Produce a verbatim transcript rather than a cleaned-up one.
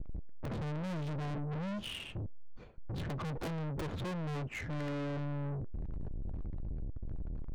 Personnellement, je dirais oui, parce que quand tu es une personne, tu